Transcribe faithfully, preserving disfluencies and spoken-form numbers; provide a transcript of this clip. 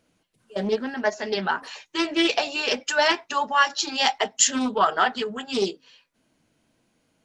နေခုနံပါတ်စနစ်မှာသင်ဒီအရေးအတွက်တိုးပွားခြင်းရဲ့အထူးပေါ့နော်ဒီဝိညာဉ်